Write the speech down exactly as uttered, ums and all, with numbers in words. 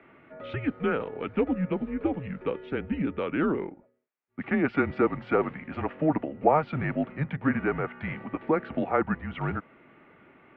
See it now at w w w dot sandia dot aero. The K S N seven seventy is an affordable W A S-enabled integrated M F D with a flexible hybrid user interface.